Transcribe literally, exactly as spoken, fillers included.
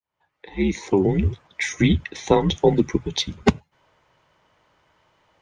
A thorn tree found on the property.